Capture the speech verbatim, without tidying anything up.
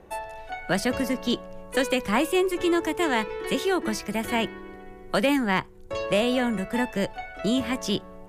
和食好き、そして海鮮好きの方はぜひお越しください。お電話 ゼロよんろくろく にーはち